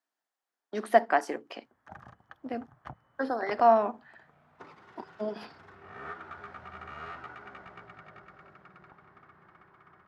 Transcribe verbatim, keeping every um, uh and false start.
육 세까지 이렇게. 근데 그래서 애가 어